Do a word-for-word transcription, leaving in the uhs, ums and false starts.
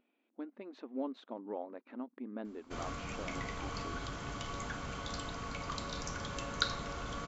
When things have once gone wrong, they cannot be mended without showing.